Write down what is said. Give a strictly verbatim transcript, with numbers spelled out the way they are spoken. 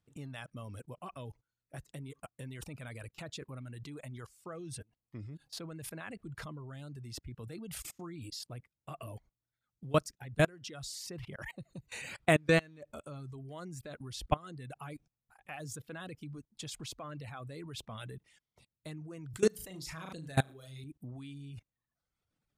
in that moment. Well, uh-oh. And, you, and you're thinking, I got to catch it, what I'm going to do. And you're frozen. Mm-hmm. So when the fanatic would come around to these people, they would freeze like, uh-oh, what's, I better just sit here. And then uh, the ones that responded, I, as the fanatic, he would just respond to how they responded. And when good things happened that way, we